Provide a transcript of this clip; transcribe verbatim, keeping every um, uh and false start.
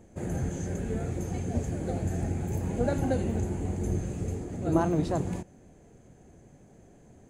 मार्नु विशाल